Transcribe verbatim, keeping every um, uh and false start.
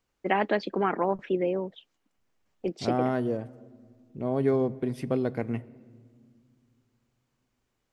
Trato así como arroz, fideos, etcétera. Ah, ya. No, yo principal la carne.